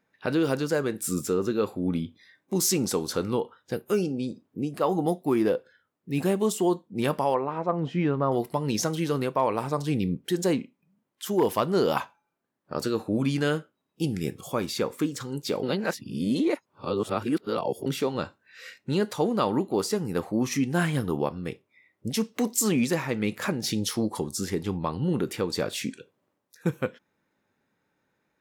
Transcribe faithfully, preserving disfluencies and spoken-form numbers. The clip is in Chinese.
他就他就在那边指责这个狐狸不信守承诺，讲哎你你搞什么鬼的？你刚才不是说你要把我拉上去了吗？我帮你上去之后你要把我拉上去，你现在出尔反尔啊！然后这个狐狸呢一脸坏笑，非常狡猾。咦，他说啥？老红兄啊，你的头脑如果像你的胡须那样的完美，你就不至于在还没看清出口之前就盲目的跳下去了。